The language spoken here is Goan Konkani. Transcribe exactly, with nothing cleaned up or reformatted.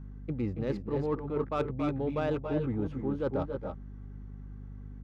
बिझनेस प्रमोट करपाक बी मोबायल खूब युजफूल जाता।